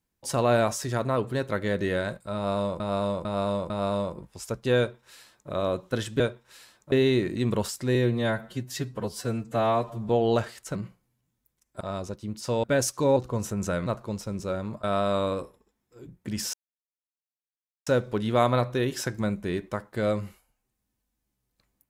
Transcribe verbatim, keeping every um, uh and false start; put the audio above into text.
celé asi žádná úplně tragédie. Uh, uh, uh, uh, v podstatě uh, tržby jim rostly nějaký tři procenta, to bylo lehce. Uh, zatímco P S ko pod konsenzem, nad konsenzem, uh, když se podíváme na ty jejich segmenty, tak uh,